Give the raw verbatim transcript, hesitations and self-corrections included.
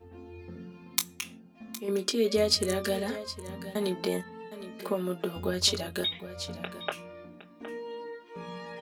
Emiti egya kiragala gisaanidde ku omuddo ogwa kiragala.